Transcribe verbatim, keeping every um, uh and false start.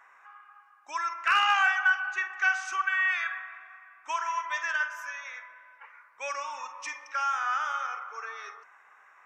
কুল কায়নাত চিৎকার শুনে গরু বেঁধে রাখছে, গরু চিৎকার করে